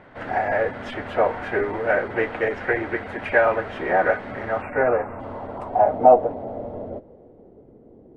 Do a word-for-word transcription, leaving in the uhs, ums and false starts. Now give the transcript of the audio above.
uh, to talk to uh, V K three Victor Charlie Sierra in Australia, uh, Melbourne.